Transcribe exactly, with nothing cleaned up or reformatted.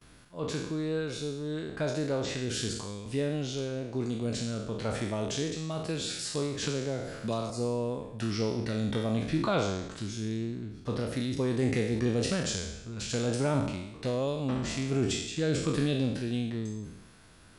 Oczekuję, żeby każdy dał z siebie wszystko. Wiem, że Górnik Łęczyna potrafi walczyć. Ma też w swoich szeregach bardzo dużo utalentowanych piłkarzy, którzy potrafili w pojedynkę wygrywać mecze, strzelać bramki. To musi wrócić. Ja już po tym jednym treningu